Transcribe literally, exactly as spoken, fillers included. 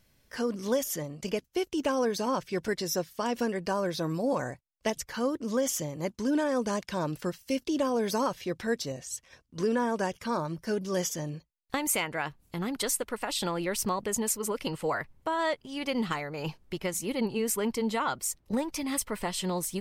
Code LISTEN to get fifty dollars off your purchase of five hundred dollars or more. That's code LISTEN at Blue Nile dot com for fifty dollars off your purchase. Blue Nile dot com, code LISTEN. I'm Sandra, and I'm just the professional your small business was looking for. But you didn't hire me because you didn't use LinkedIn Jobs. LinkedIn has professionals you